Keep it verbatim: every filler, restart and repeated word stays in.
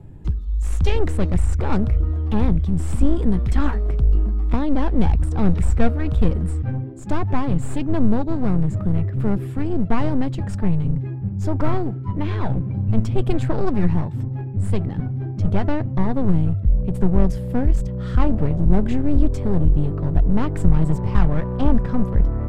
stinks like a skunk, and can see in the dark. Find out next on Discovery Kids. Stop by a Cigna Mobile Wellness Clinic for a free biometric screening. So go, now, and take control of your health. Cigna, together all the way. It's the world's first hybrid luxury utility vehicle that maximizes power and comfort